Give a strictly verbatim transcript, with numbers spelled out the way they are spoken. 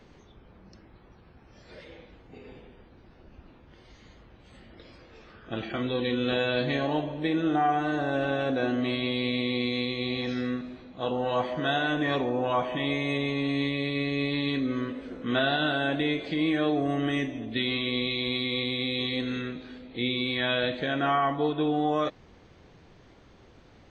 الحمد لله رب العالمين الرحمن الرحيم مالك يوم الدين إياك نعبد و